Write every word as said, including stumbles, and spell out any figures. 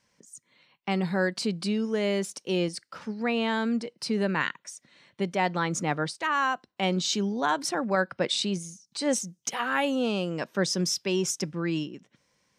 and her to-do list is crammed to the max. The deadlines never stop, and she loves her work, but she's just dying for some space to breathe.